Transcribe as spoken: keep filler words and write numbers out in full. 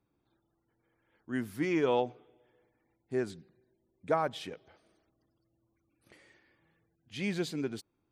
reveal his godship. Jesus and the disciples